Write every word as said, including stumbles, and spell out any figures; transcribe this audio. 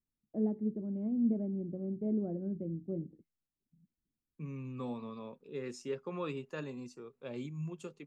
la criptomoneda independientemente del lugar donde te encuentres. No, no, no. Eh, si es como dijiste al inicio, hay muchos tipos